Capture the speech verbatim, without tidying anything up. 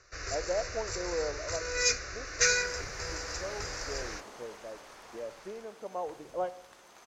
At that point, they were like, this, this is so scary because, like, yeah, seeing them come out with the, like,